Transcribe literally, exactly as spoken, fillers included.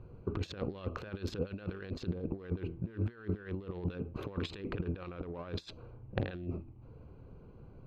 one hundred percent luck. That is another incident where there's, there's very, very little that Florida State could have done otherwise. And